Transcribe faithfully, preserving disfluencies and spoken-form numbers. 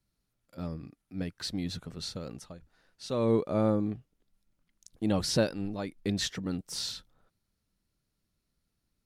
um, makes music of a certain type. So, um, you know, certain like instruments